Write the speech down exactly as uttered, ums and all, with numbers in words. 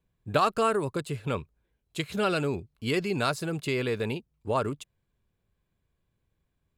Dakar ఒక చిహ్నం, చిహ్నాలను ఏదీ నాశనం చేయలేదని వారు చెప్పారు.